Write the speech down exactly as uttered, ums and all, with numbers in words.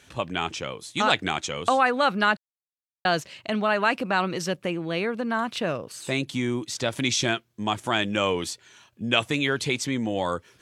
pub nachos. You uh, like nachos. Oh, I love nachos. And what I like about them is that they layer the nachos. Thank you. Stephanie Shemp, my friend, knows nothing irritates me more